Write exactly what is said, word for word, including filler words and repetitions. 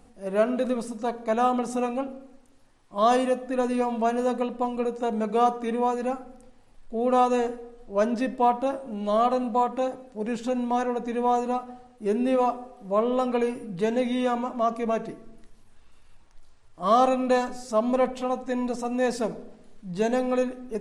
രണ്ട് ദിവസത്തെ കലാമത്സരങ്ങൾ, ആയിരത്തിലധികം വനിതകൾ പങ്കെടുത്ത മെഗാ തിരുവാതിര, കൂടാതെ വഞ്ചിപ്പാട്ട്, നാടൻപാട്ട്, പുരുഷന്മാരുടെ തിരുവാതിര എന്നിവ വള്ളംകളി ജനകീയമാക്കി മാറ്റി. ആറിൻ്റെ സംരക്ഷണത്തിൻ്റെ സന്ദേശം ജനങ്ങളിൽ